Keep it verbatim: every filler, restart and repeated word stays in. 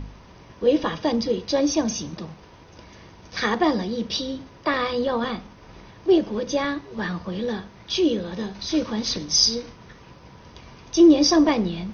违法犯罪专项行动，查办了一批大案要案，为国家挽回了巨额的税款损失。今年上半年，